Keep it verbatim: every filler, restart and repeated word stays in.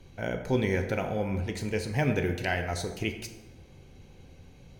på nyheterna om liksom det som händer i Ukraina, alltså krig,